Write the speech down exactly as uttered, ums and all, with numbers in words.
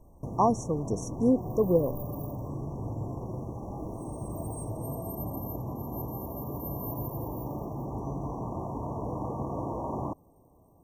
I shall dispute the will.